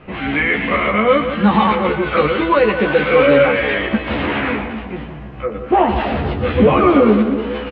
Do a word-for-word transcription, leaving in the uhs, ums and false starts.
No, Gordito, tú eres el del problema.